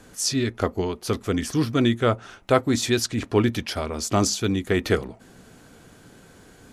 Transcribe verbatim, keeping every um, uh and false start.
reakcije kako crkvenih službenika, tako i svjetskih političara, znanstvenika i teologa.